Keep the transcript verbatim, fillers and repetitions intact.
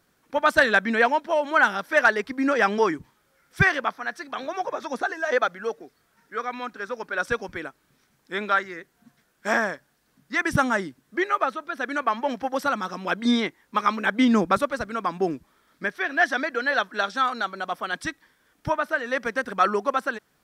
Po basalela bino yango po mona faire à l'équipe bino yango yo. Faire ba fanatique bango moko bazoko salela yeba biloko. Yo ka montre zo kopela se kopela. Engaye. Eh. Yebisa ngai. Bino bazo pesa bino bambongo po bosala makamwa bien, makamwa na bino, bazo pesa bino bambongo. Mais faire n'a jamais donné l'argent na ba fanatique po basalela peut-être ba logo basalela